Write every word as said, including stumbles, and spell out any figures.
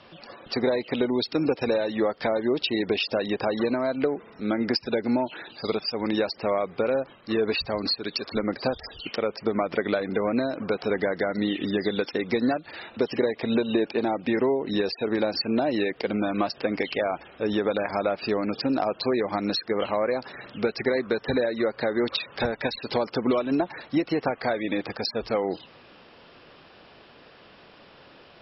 ትግራይ ክልል ውስጥም በተለያዩ አካባቢዎች የበሽታ እየታየ ነው ያለው። መንግስት ደግሞ ህብረተሰቡን እያስተባበረ የበሽታውን ስርጭት ለመግታት ጥረት በማድረግ ላይ እንደሆነ በተደጋጋሚ እየገለጸ ይገኛል። በትግራይ ክልል የጤና ቢሮ የሰርቪላንስና የቅድመ ማስጠንቀቂያ የበላይ ኃላፊ የሆኑትን አቶ ዮሐንስ ገብረሐዋርያ በትግራይ በተለያዩ አካባቢዎች ተከስቷል ተብሏልና የት የት አካባቢ ነው የተከሰተው?